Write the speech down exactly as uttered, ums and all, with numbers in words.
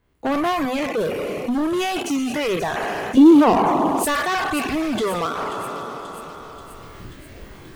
ᱚᱱᱟ ᱧᱮᱞᱛᱮ ᱢᱩᱱᱤᱭᱟᱭ ᱪᱤᱱᱛᱟᱹᱭᱮᱫᱟ ᱤᱧᱦᱚᱸ ᱥᱟᱠᱟᱢ ᱯᱤᱴᱷᱟᱹᱧ ᱡᱚᱢᱟ।